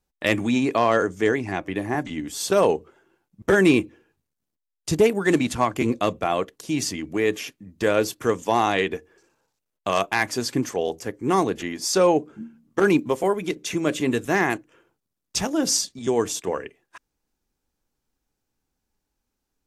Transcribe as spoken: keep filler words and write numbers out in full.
And we are very happy to have you. So, Bernie, today we're going to be talking about Kisi, which does provide uh, access control technology. So, Bernie, before we get too much into that, tell us your story.